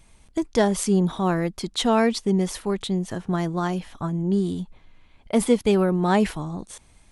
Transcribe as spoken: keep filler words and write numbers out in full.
It does seem hard to charge the misfortunes of my life on me, as if they were my fault.